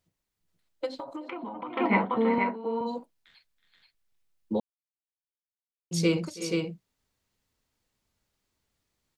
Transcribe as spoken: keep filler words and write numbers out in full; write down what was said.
그래서 그렇게 먹어도 되고. 그치, 그치.